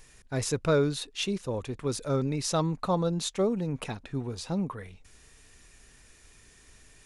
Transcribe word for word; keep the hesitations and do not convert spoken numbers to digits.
I suppose she thought it was only some common strolling cat who was hungry.